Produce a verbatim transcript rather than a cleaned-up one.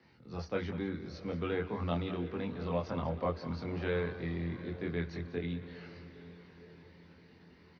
Zas tak, že by jsme byli jako hnaný do úplné izolace, naopak si myslím, že i, i ty věci, které